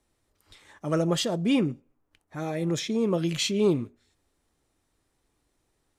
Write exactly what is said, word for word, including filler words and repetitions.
אבל המשאבים האנושיים, הרגשיים,